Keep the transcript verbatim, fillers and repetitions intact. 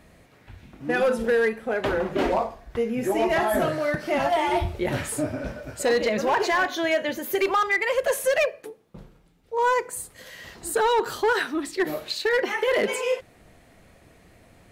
That was very clever of you. Did you Go see that higher. somewhere, Kathy? Yes. So did James. Watch out, Juliet. There's a city. Mom, you're going to hit the city blocks. So close. Your no. shirt hit it.